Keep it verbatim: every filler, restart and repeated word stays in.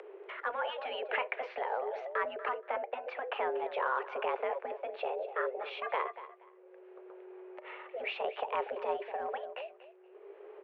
And what you do, you prick the sloes and you put them into a kilner jar together with the gin and the sugar. You shake it every day for a week.